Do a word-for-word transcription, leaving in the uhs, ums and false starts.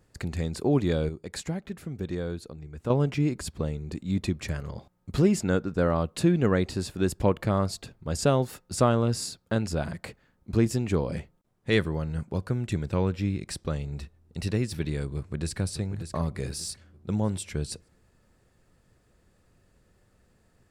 It contains audio extracted from videos on the Mythology Explained YouTube channel. Please note that there are two narrators for this podcast, myself, Silas, and Zach. Please enjoy. Hey everyone, welcome to Mythology Explained. In today's video, we're discussing Argus, the monstrous